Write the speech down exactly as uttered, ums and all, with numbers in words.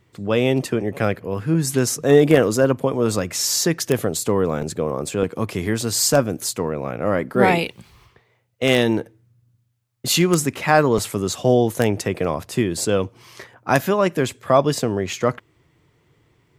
way into it and you're kind of like, well, who's this? And again, it was at a point where there's like six different storylines going on. So you're like, okay, here's a seventh storyline. All right, great. Right. And she was the catalyst for this whole thing taking off too. So I feel like there's probably some restructuring